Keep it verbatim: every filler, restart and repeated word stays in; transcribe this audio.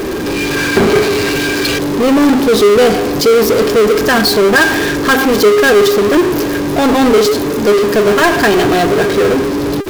Limon tuzu ve ceviz ekledikten sonra hafifçe karıştırdım. on on beş dakika daha kaynamaya bırakıyorum.